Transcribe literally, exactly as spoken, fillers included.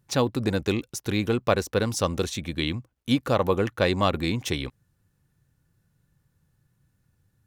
ചൗത്ത് ദിനത്തിൽ സ്ത്രീകൾ പരസ്പരം സന്ദർശിക്കുകയും ഈ കർവകൾ കൈമാറുകയും ചെയ്യും.